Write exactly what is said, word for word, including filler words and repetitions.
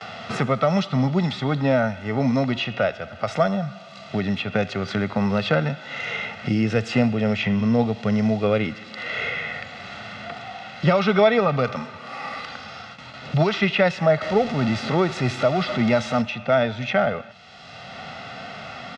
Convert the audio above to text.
Потому что мы будем сегодня его много читать. Это послание. Будем читать его целиком в начале. И затем будем очень много по нему говорить. Я уже говорил об этом. Большая часть моих проповедей строится из того, что я сам читаю, изучаю.